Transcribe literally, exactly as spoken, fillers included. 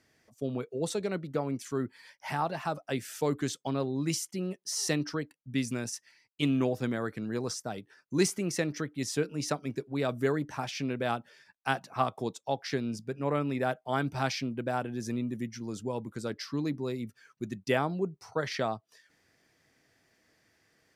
We're also going to be going through how to have a focus on a listing-centric business in North American real estate. Listing-centric is certainly something that we are very passionate about at Harcourts Auctions, but not only that, I'm passionate about it as an individual as well, because I truly believe with the downward pressure